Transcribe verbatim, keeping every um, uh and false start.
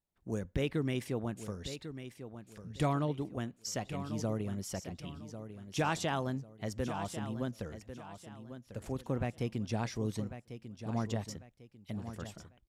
where Baker Mayfield went where first. Baker Mayfield went first. Darnold Mayfield went second. Darnold He's already on his second team. He's already on his Josh Allen has been Josh awesome. Allen he went third. Has been awesome. He went third. The fourth quarterback taken, Josh Rosen, Lamar Jackson, in the first round.